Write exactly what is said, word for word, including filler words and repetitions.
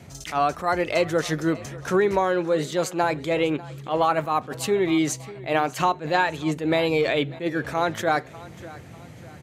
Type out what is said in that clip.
Uh, crowded edge rusher group, Kareem Martin was just not getting a lot of opportunities, and on top of that, he's demanding a, a bigger contract.